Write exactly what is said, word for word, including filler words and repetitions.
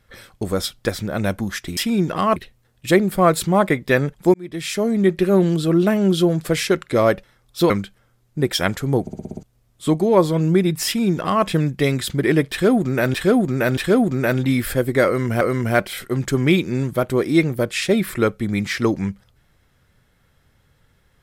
Of was dessen an der Buch steht. Schien Art. Jedenfalls mag ich denn, wo mir der schöne Traum so langsam verschütt geht. So und nix an Tumo. Sogar so'n Medizin-Atemdings mit Elektroden an Troden an Troden an lief, heviger um, um hat, um zu mieten, wat do irgendwas schäf löp bei min Schlopen.